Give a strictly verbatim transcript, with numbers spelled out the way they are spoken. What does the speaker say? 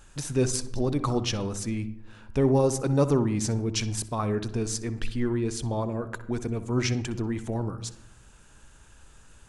Is this political jealousy? There was another reason which inspired this imperious monarch with an aversion to the reformers.